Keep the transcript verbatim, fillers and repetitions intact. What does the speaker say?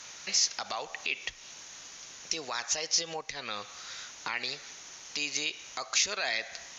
About it. ते वाचायचे मोठ्यानं आणि ते जे अक्षर आहेत